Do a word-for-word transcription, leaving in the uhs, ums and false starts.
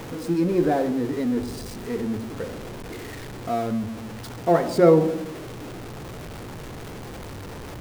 don't see any of that in this, in this, in this prayer. Um, all right, so